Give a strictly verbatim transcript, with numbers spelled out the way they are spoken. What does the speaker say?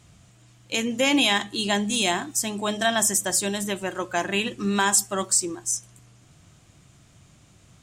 En Denia y Gandía se encuentran las estaciones de ferrocarril más próximas.